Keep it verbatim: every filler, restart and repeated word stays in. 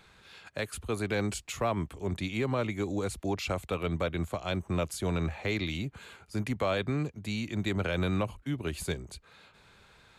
Ex-Präsident Trump und die ehemalige U S-Botschafterin bei den Vereinten Nationen Haley sind die beiden, die in dem Rennen noch übrig sind.